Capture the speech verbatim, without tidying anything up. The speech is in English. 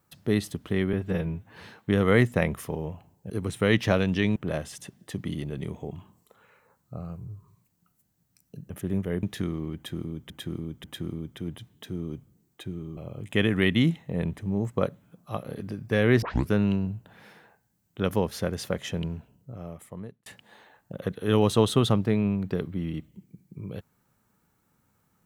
space to play with, and we are very thankful. It was very challenging, blessed to be in the new home. Um, feeling very to to to to to to to uh, get it ready and to move, but uh, there is a certain level of satisfaction uh, from it. It was also something that we